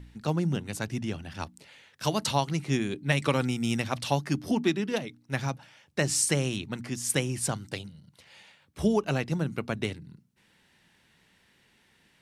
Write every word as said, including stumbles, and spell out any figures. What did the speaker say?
ก็ไม่เหมือนกันซะทีเดียวนะครับคำว่า talk นี่คือในกรณีนี้นะครับ talk คือพูดไปเรื่อยๆนะครับแต่ say มันคือ say something พูดอะไรที่มันเป็นประเด็น